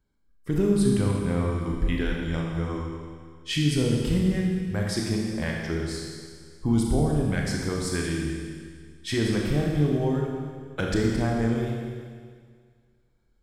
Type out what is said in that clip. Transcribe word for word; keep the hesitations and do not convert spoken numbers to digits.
For those who don't know Lupita Nyong'o, she is a Kenyan-Mexican actress who was born in Mexico City. She has an Academy Award, a Daytime Emmy,